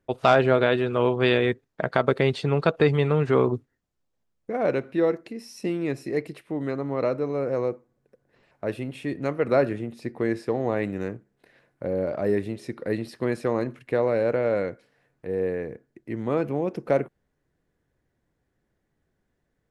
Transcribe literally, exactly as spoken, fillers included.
voltar a jogar de novo e aí acaba que a gente nunca termina um jogo. Cara, pior que sim, assim, é que, tipo, minha namorada, ela, ela, a gente, na verdade, a gente se conheceu online, né? É, aí a gente se, a gente se conheceu online porque ela era é, irmã de um outro cara